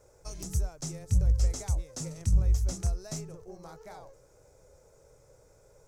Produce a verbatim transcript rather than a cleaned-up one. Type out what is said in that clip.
Up, yeah, estoy pegado. Getting play from L A to Humacao.